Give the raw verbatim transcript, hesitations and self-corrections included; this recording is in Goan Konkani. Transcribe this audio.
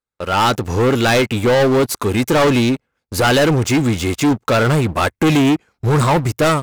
रातभर लायट यो वच करीत रावली जाल्यार म्हजीं विजेचीं उपकरणां इबाडटलीं म्हूण हांव भितां.